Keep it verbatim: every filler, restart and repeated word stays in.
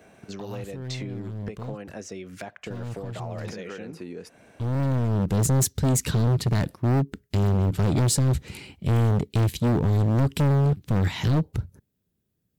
is related to Bitcoin as a vector for dollarization. Owning business, please come to that group and invite yourself. And if you are looking for help